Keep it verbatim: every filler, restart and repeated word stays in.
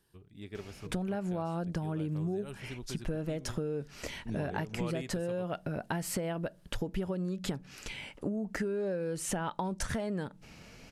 ton de la voix, dans les mots qui peuvent être euh, euh, accusateurs, euh, acerbes, trop ironiques, ou que euh, ça entraîne